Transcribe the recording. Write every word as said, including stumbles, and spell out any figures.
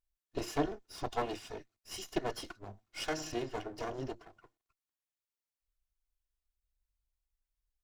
Les selles sont en effet systématiquement chassées vers le dernier des plans d'eau.